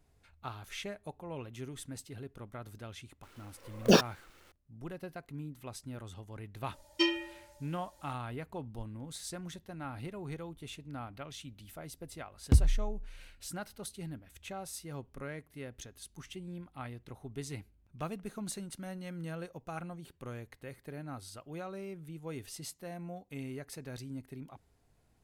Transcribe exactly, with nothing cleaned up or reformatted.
A vše okolo Ledgeru jsme stihli probrat v dalších patnácti minutách. Budete tak mít vlastně rozhovory dva. No a jako bonus se můžete na Hero Hero těšit na další DeFi speciál se Sašou. Snad to stihneme včas, jeho projekt je před spuštěním a je trochu busy. Bavit bychom se nicméně měli o pár nových projektech, které nás zaujaly, vývoji v systému i jak se daří některým